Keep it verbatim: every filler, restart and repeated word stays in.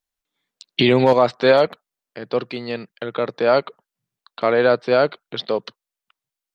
Irungo Gazteak, etorkinen elkarteak, kaleratzeak, stop.